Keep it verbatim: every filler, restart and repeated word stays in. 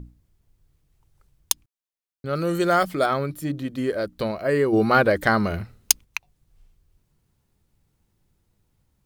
Nyɔnuvi la ƒle aŋutiɖiɖi etɔ̃ eye wòma ɖeka me.